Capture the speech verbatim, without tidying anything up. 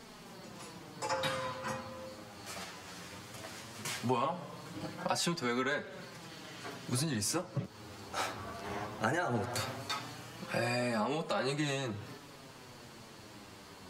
뭐야? 아침부터 왜 그래? 무슨 일 있어? 아니야, 아무것도. 에이, 아무것도 아니긴.